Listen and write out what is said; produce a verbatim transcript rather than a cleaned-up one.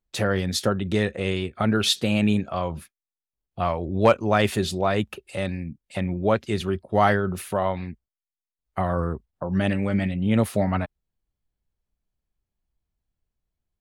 Terry, and start to get a understanding of uh, what life is like and and what is required from our our men and women in uniform on a